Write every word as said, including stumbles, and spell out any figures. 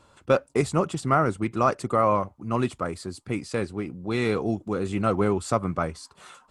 But it's not just Mariners. We'd like to grow our knowledge base. As Pete says, we, we're all, as you know, we're all Southern based.